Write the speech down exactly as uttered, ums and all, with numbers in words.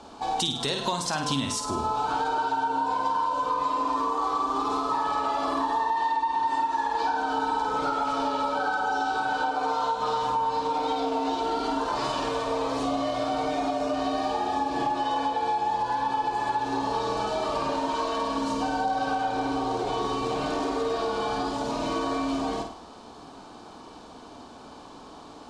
Titel Constantinescu.